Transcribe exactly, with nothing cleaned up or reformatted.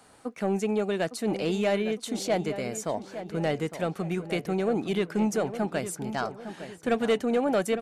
경쟁력을 갖춘 에이알을 출시한 데 대해서 도널드 트럼프 미국 대통령은 이를 긍정 평가했습니다. 트럼프 대통령은 어제